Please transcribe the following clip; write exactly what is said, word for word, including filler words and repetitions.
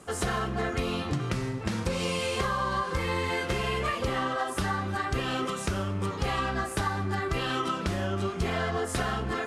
A submarine. We all live in a yellow submarine. Yellow submarine. Yellow submarine. Yellow, yellow, yellow submarine.